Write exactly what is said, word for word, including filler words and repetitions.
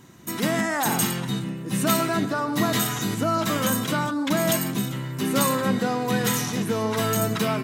Yeah, it's over and done with, it's over and done with, it's over and done with, she's over and done.